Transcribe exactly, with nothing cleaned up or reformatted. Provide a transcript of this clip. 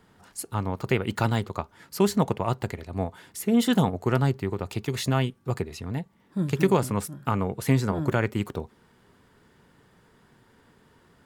あの例えば行かないとかそうしたのことはあったけれども、選手団を送らないということは結局しないわけですよね。結局はそのあの選手団を送られていくと、